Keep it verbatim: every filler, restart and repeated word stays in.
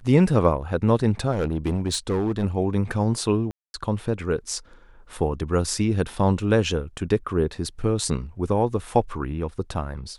The interval had not entirely been bestowed in holding council with his confederates, for de Bracy had found leisure to decorate his person with all the foppery of the times.